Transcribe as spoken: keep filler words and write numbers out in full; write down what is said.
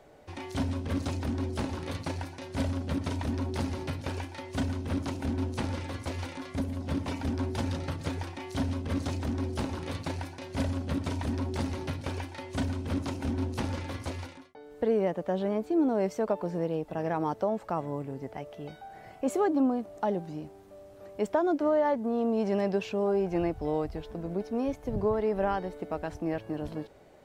Привет, это Женя Тимонова и «Все как у зверей», программа о том, в кого люди такие. И сегодня мы о любви. «И станут двое одним, единой душой, единой плотью, чтобы быть вместе в горе и в радости, пока смерть не разлучит».